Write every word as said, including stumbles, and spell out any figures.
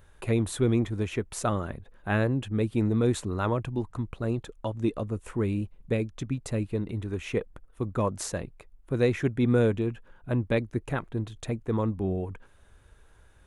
came swimming to the ship's side, and, making the most lamentable complaint of the other three, begged to be taken into the ship, for God's sake, for they should be murdered, and begged the captain to take them on board.